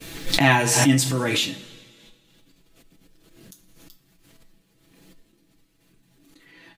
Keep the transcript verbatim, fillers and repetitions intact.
as inspiration.